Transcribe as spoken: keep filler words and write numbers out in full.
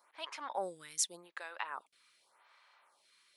Thank them always when you go out.